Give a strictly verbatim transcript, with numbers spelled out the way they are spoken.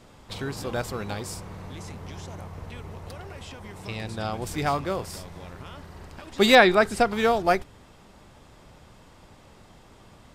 So that's sort of nice. And uh, we'll see how it goes. But yeah, you like this type of video, like